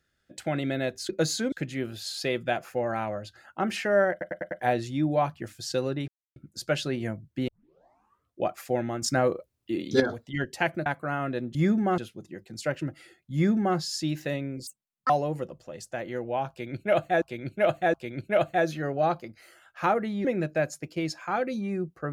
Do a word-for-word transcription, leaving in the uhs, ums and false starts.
twenty minutes. Assume could you have saved that four hours? I'm sure as you walk your facility, especially, you know, being what, four months now, you yeah. know, with your technical background, and you must, just with your construction, you must see things all over the place that you're walking, you know, hacking, you know, hacking, you know, as you're walking. How do you think that that's the case? How do you prevent